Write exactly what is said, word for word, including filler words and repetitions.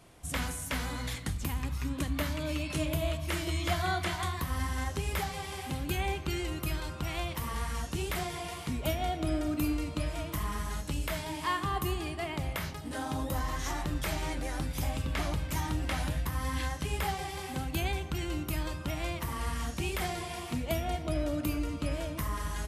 자꾸만 너에게 끌려가 I'll be there 너의 그 곁에 I'll be there 그애 모르게 I'll be there I'll be there 너와 함께면 행복한 걸 I'll be there 너의 그 곁에 I'll be there 그애 모르게